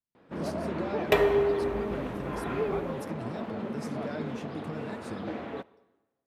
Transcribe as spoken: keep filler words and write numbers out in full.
This is a guy who wants to win, but he thinks, well, I don't know what's going to happen. This is a guy who should be coming back soon.